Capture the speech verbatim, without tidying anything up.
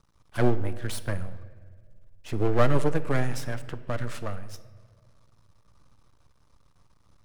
I will make her spell. She will run over the grass after butterflies.